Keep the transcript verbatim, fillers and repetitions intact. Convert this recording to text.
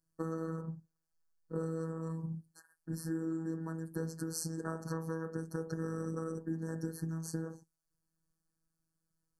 Je manifeste aussi à travers peut-être euh, une aide financière.